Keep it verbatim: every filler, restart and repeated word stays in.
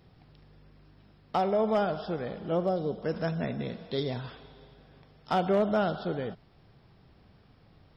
အလောဘဆိုတဲ့လောဘကိုပယ်တတ်နိုင်တဲ့တရားအဒေါသဆိုတဲ့